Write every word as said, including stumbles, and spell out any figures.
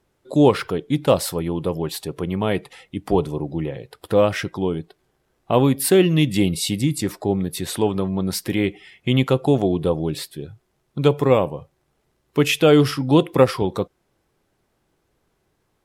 Кошка и та свое удовольствие понимает и по двору гуляет, пташек ловит. А вы цельный день сидите в комнате, словно в монастыре, и никакого удовольствия. Да право. Почитай, уж год прошел, как